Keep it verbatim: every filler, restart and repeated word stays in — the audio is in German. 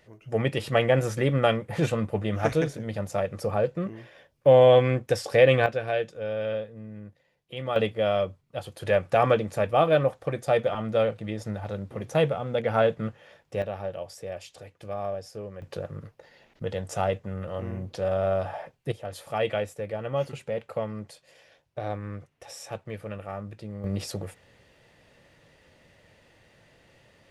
womit ich mein ganzes Leben lang schon ein Problem hatte, mich an Zeiten zu halten. Mhm. Und das Training hatte halt äh, ein ehemaliger, also zu der damaligen Zeit war er noch Polizeibeamter gewesen, hatte einen Polizeibeamter gehalten, der da halt auch sehr strikt war, weißt du, mit, ähm, mit den Zeiten. Und äh, ich als Freigeist, der gerne mal zu spät kommt, ähm, das hat mir von den Rahmenbedingungen nicht so gefallen.